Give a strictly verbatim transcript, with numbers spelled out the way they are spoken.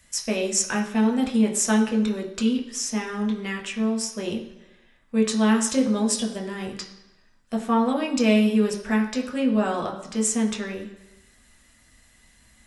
his face, I found that he had sunk into a deep, sound, natural sleep, which lasted most of the night. The following day he was practically well of the dysentery.